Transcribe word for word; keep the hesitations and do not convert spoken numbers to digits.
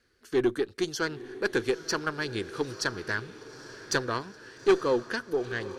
về điều kiện kinh doanh đã thực hiện trong năm hai nghìn không trăm mười tám. Trong đó, yêu cầu các bộ ngành